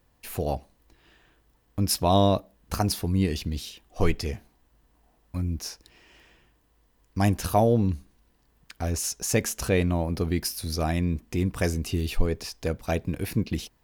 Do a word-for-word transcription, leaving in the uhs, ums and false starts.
vor. Und zwar transformiere ich mich heute. Und mein Traum, als Sextrainer unterwegs zu sein, den präsentiere ich heute der breiten Öffentlichkeit.